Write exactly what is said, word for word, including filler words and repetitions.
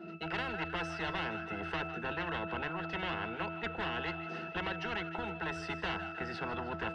I grandi passi avanti fatti dall'Europa nell'ultimo anno, e quali le maggiori complessità che si sono dovute